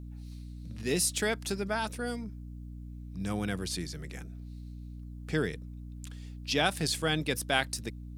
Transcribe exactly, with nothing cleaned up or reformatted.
This trip to the bathroom, no one ever sees him again. Period. Jeff, his friend, gets back to the